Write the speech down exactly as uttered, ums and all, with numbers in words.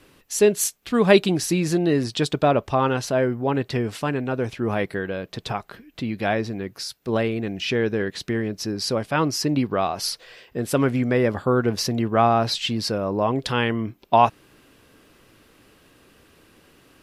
Since thru hiking season is just about upon us, I wanted to find another thru hiker to, to talk to you guys and explain and share their experiences. So I found Cindy Ross, and some of you may have heard of Cindy Ross. She's a longtime author.